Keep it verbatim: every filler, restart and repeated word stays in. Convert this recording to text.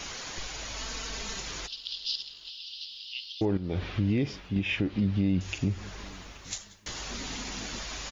Больно. Есть еще идейки?